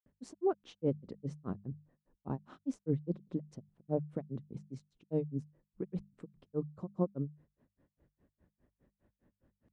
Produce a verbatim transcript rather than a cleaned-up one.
somewhat cheered at this time by a high-spirited letter from her friend Missus Jones, written from Kilcolm,